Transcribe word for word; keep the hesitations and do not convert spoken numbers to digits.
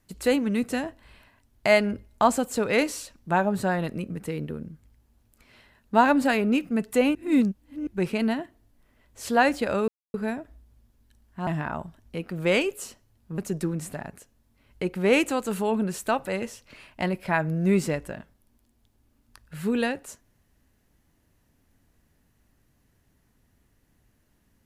twee minuten. En als dat zo is, waarom zou je het niet meteen doen? Waarom zou je niet meteen beginnen? Sluit je ogen. Herhaal. Ik weet wat te doen staat. Ik weet wat de volgende stap is en ik ga hem nu zetten. Voel het.